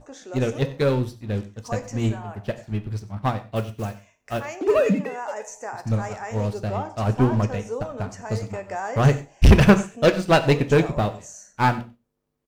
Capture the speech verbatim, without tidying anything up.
you know, if girls, you know, accept me and reject me because of my height, I'll just be like, Kein geringerer als der A drei einige Gott, Vater, Sohn und Heiliger Geist, right? You know, I just like make a joke about it. And